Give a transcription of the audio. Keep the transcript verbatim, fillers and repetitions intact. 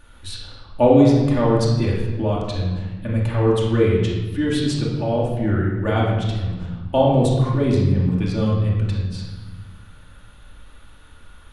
Always the coward's if blocked him, and the coward's rage, fiercest of all fury, ravaged him, almost crazing him with his own impotence.